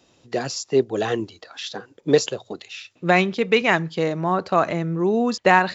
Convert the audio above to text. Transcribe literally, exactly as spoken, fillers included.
دست بلندی داشتند مثل خودش. و اینکه بگم که ما تا امروز در